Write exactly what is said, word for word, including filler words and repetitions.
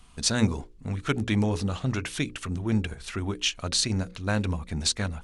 its angle, and we couldn't be more than a hundred feet from the window through which I'd seen that landmark in the scanner.